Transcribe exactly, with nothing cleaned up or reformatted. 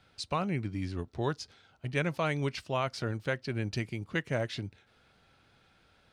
responding to these reports, identifying which flocks are infected and taking quick action.